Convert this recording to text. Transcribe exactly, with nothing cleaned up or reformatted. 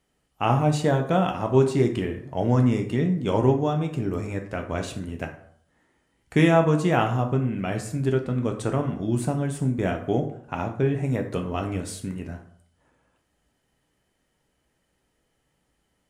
아하시아가 아버지의 길, 어머니의 길, 여로보암의 길로 행했다고 하십니다. 그의 아버지 아합은 말씀드렸던 것처럼 우상을 숭배하고 악을 행했던 왕이었습니다.